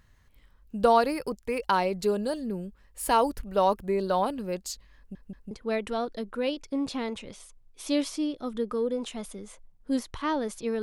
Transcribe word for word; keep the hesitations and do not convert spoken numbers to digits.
ਦੌਰੇ ਉੱਤੇ ਆਏ ਜਨਰਲ ਨੂੰ ਸਾਊਥ ਬਲਾਕ ਦੇ ਲਾਅਨ ਵਿੱਚ where dwelt a great enchantress, Circe of the golden tresses, whose palace